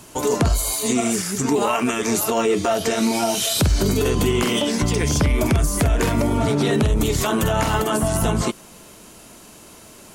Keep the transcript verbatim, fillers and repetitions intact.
رو همه روزای بدمون ببین کشیم از سرمون دیگه نمیخندم عزیزم.